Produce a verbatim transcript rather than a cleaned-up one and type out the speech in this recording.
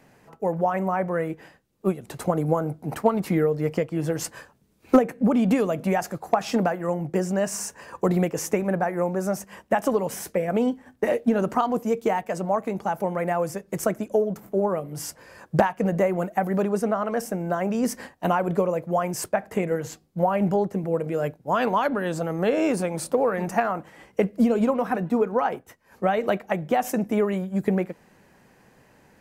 or Wine Library to twenty-one and twenty-two year old Yik Yak users. Like, what do you do? Like, do you ask a question about your own business, or do you make a statement about your own business? That's a little spammy. You know, the problem with Yik Yak as a marketing platform right now is that it's like the old forums back in the day when everybody was anonymous in the nineties, and I would go to like Wine Spectator's wine bulletin board and be like, Wine Library is an amazing store in town. It, you know, you don't know how to do it right, right? Like, I guess in theory you can make a